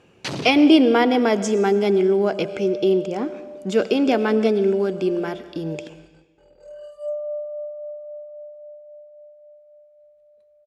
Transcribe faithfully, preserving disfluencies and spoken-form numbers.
En din mane ma ji mang'eny luwo e piny India? Jo India mang'eny luwo din mar Hindi.